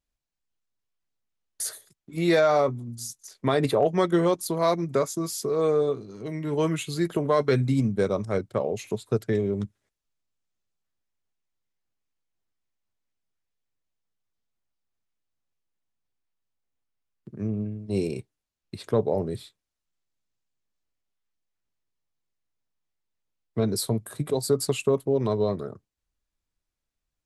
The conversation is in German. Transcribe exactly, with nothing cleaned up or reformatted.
Ja, meine ich auch mal gehört zu haben, dass es äh, irgendeine römische Siedlung war. Berlin wäre dann halt per Ausschlusskriterium. Nee, ich glaube auch nicht. Ich meine, ist vom Krieg auch sehr zerstört worden, aber naja.